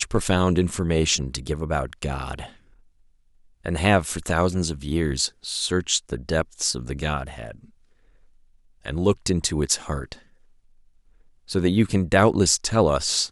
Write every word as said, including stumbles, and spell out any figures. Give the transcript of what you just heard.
profound information to give about God, and have for thousands of years searched the depths of the Godhead and looked into its heart, so that you can doubtless tell us